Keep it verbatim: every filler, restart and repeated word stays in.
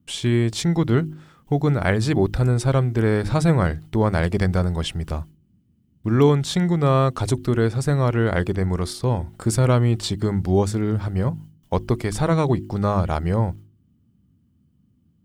없이 친구들 혹은 알지 못하는 사람들의 사생활 또한 알게 된다는 것입니다. 물론 친구나 가족들의 사생활을 알게 됨으로써 그 사람이 지금 무엇을 하며 어떻게 살아가고 있구나라며